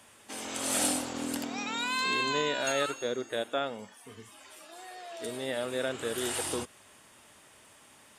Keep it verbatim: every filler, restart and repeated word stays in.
Ini air baru datang. Ini aliran dari kedung.